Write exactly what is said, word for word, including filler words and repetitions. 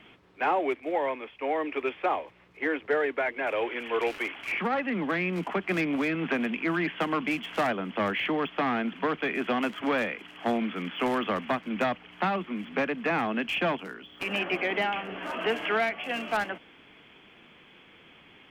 Now with more on the storm to the south, here's Barry Bagnatto in Myrtle Beach. Driving rain, quickening winds, and an eerie summer beach silence are sure signs Bertha is on its way. Homes and stores are buttoned up, thousands bedded down at shelters. You need to go down this direction, find a